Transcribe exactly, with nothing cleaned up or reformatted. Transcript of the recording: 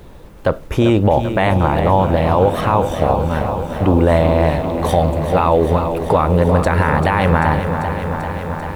แต่พี่บอกแป้งหลายรอบแล้วข้าวของอ่ะดูแลของเรากว่าเงินมันจะหาได้มา